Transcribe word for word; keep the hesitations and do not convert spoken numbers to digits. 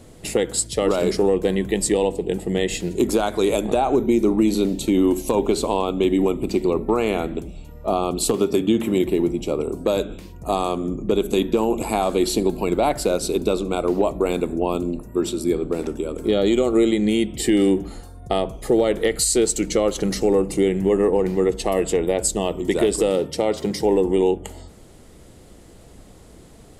Tricks, charge right. controller, then you can see all of that information. Exactly, and that would be the reason to focus on maybe one particular brand um, so that they do communicate with each other. But um, but if they don't have a single point of access, it doesn't matter what brand of one versus the other brand of the other. Yeah, you don't really need to uh, provide access to charge controller through an inverter or inverter charger. That's not, exactly. because the charge controller will